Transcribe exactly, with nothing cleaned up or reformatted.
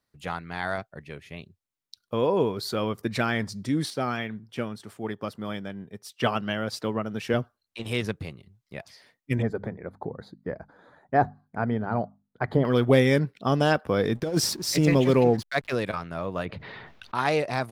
John Mara or Joe Schoen. Oh, so if the Giants do sign Jones to forty plus million, then it's John Mara still running the show? In his opinion, yes. In his opinion, of course. Yeah. Yeah. I mean, I don't, I can't really weigh in on that, but it does seem a little to speculate on though. Like I have